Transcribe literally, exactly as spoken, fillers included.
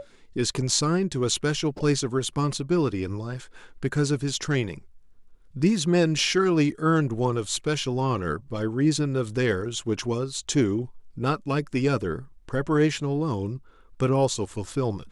is consigned to a special place of responsibility in life because of his training. These men surely earned one of special honor by reason of theirs, which was, too, not like the other, preparation alone, but also fulfillment.